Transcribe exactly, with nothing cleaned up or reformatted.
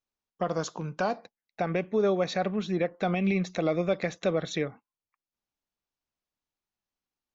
Per descomptat, també podeu baixar-vos directament l'instal·lador d'aquesta versió.